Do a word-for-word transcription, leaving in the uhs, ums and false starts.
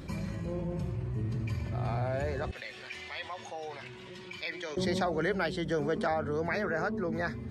Đấy, rất là đẹp nè. Máy móc khô nè. Em cho sẽ sau clip này sẽ dừng và cho rửa máy ra hết luôn nha.